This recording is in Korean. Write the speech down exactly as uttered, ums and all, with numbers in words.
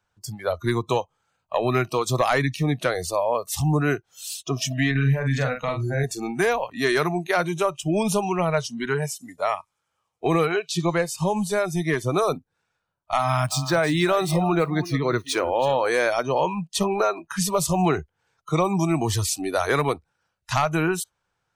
듭니다. 그리고 또 아, 오늘 또 저도 아이를 키우는 입장에서 선물을 좀 준비를 해야 되지 않을까 하는 생각이 드는데요. 예, 여러분께 아주 저 좋은 선물을 하나 준비를 했습니다. 오늘 직업의 섬세한 세계에서는 아 진짜 아, 이런 진짜 선물 여러분께 드리기 어렵죠. 어렵죠. 예, 아주 엄청난 크리스마스 선물 그런 분을 모셨습니다. 여러분 다들